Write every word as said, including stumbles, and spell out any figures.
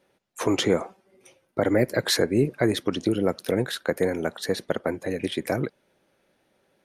Funció: permet accedir a dispositius electrònics que tenen l'accés per pantalla digital.